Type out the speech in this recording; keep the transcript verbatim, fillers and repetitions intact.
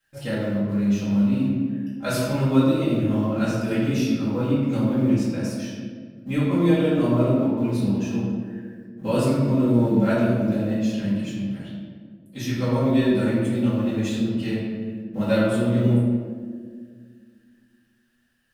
کردن با کره شمالی، از خانواده اینها از دایی ایشیکاوا یک نامه میرسه دستشون. میوکو میاره نامه رو با کلی ذوق و شوق باز میکنه و بعد خوندنش رنگش میپره. ایشیکاوا میگه داییم توی نامه نوشته بود که مادر بزرگمون